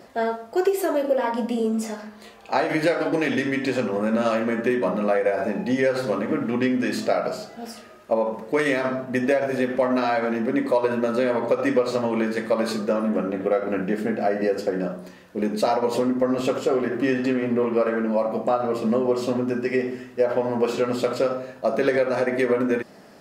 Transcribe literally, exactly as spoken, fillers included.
कति समयको लागि दिइन्छ? आई भिजाको कुनै लिमिटेसन हुँदैन। आई मैले त्यही भन्न लागिरहेको थिएँ, डिएस भनेको ड्युरिङ द स्टाटस। अब कोही यहाँ विद्यार्थी चाहिँ पढ्न आयो भने पनि कलेजमा चाहिँ अब कति वर्षमा उसले चाहिँ कलेज सिद्धाउने भन्ने कुरा कुनै डेफिनेट आइडिया छैन। उसले चार वर्ष पनि पढ्न सक्छ, उसले पिएचडीमा इनरोल गऱ्यो भने अर्को पाँच वर्ष नौ वर्षसम्म त्यत्तिकै एफ वानमा बसिरहन सक्छ। त्यसले गर्दाखेरि के भने